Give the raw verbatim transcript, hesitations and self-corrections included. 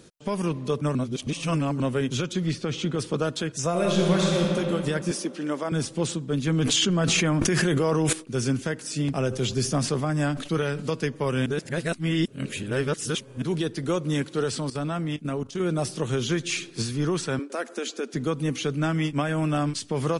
Powrót do nowej rzeczywistości gospodarczej zależy właśnie od tego, w jak dyscyplinowany sposób będziemy trzymać się tych rygorów dezynfekcji, ale też dystansowania, które do tej pory długie tygodnie, które są za nami, nauczyły nas trochę żyć z wirusem. Tak też te tygodnie przed nami mają nam z powrotem